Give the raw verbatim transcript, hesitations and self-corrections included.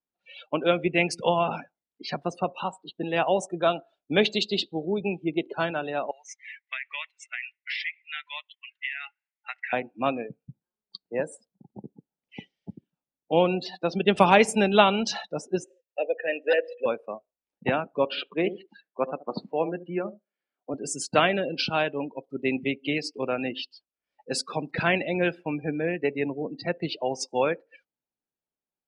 und irgendwie denkst, oh, ich habe was verpasst, ich bin leer ausgegangen, möchte ich dich beruhigen, hier geht keiner leer aus, weil Gott ist ein beschenkener Gott und er hat keinen Mangel. Yes? Und das mit dem verheißenen Land, das ist aber kein Selbstläufer. Ja, Gott spricht, Gott hat was vor mit dir und es ist deine Entscheidung, ob du den Weg gehst oder nicht. Es kommt kein Engel vom Himmel, der dir einen roten Teppich ausrollt,